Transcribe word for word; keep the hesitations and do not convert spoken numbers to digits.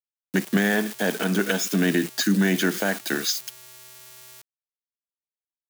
McMahon had underestimated two major factors.